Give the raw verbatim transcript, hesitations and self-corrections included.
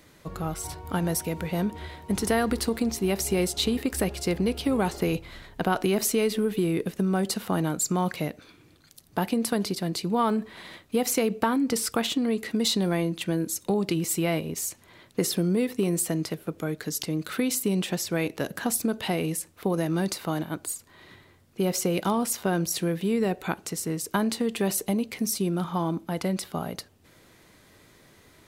Podcast. I'm Ezgi Ibrahim, and today I'll be talking to the F C A's Chief Executive Nikhil Rathi about the F C A's review of the motor finance market. Back in twenty twenty-one, the F C A banned discretionary commission arrangements, or D C As. This removed the incentive for brokers to increase the interest rate that a customer pays for their motor finance. The F C A asked firms to review their practices and to address any consumer harm identified.